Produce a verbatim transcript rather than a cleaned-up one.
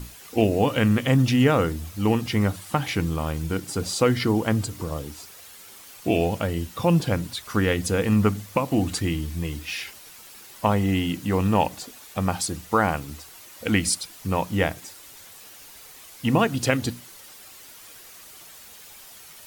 Or an N G O launching a fashion line that's a social enterprise. Or a content creator in the bubble tea niche, that is you're not a massive brand, at least not yet. You might be tempted